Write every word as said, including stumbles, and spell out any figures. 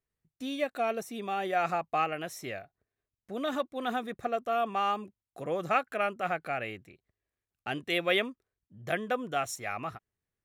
वित्तीयकालसीमायाः पालनस्य पुनः पुनः विफलता मां क्रोधाक्रान्तः कारयति, अन्ते वयं दण्डं दास्यामः।